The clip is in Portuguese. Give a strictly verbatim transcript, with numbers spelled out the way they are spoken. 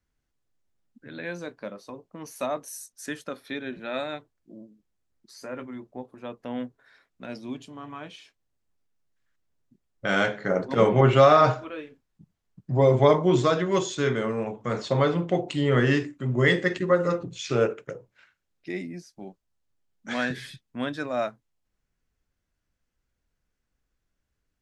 Beleza, cara, só cansado. Sexta-feira já, o o cérebro e o corpo já estão nas últimas, mas É, cara. Então, eu vamos, vou vamos já. por aí. Vou, vou abusar de você, meu. Não- é só mais um pouquinho aí. Aguenta que vai dar tudo certo, cara. Que isso, pô. Mas mande lá.